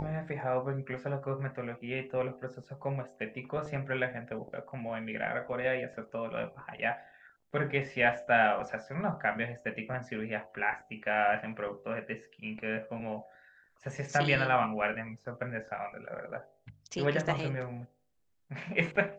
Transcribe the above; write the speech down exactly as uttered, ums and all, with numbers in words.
Me he fijado porque incluso la cosmetología y todos los procesos como estéticos, siempre la gente busca como emigrar a Corea y hacer todo lo demás allá. Porque si hasta, o sea, hacen unos cambios estéticos en cirugías plásticas, en productos de skin, que es como, o sea, si están bien a la Sí, vanguardia, me sorprende esa onda, la verdad. Y sí, voy que a esta consumir gente. un... Esta-